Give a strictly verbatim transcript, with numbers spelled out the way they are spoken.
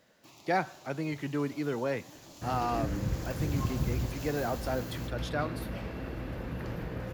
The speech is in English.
Yeah, I think you could do it either way. Um, I think you could get if you get it outside of two touchdowns